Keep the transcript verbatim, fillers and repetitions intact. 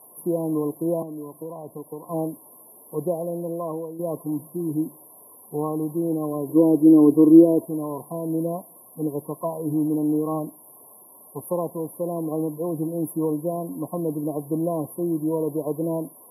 الصيام والقيام وقراءة القرآن، وجعلنا الله وإياكم فيه والدينا وأزواجنا وذرياتنا وارحامنا من غسقائه من النيران. والصلاة والسلام على مبعوث الإنس والجان محمد بن عبد الله سيد ولد عدنان